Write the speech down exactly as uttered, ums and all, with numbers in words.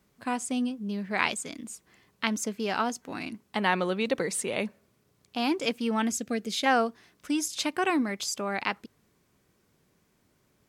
Crossing New Horizons. I'm Sophia Osborne. And I'm Olivia DeBercier. And if you want to support the show, please check out our merch store at